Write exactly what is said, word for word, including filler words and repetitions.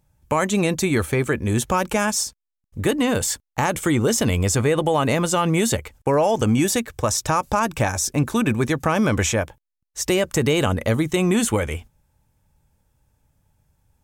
Barging into your favorite news podcasts? Good news. Ad-free listening is available on Amazon Music for all the music plus top podcasts included with your Prime membership. Stay up to date on everything newsworthy